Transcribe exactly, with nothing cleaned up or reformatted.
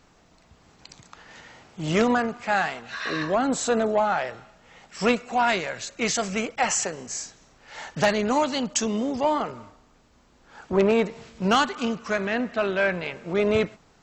Humankind, once in a while, requires, is of the essence, that in order to move on, we need not incremental learning, we need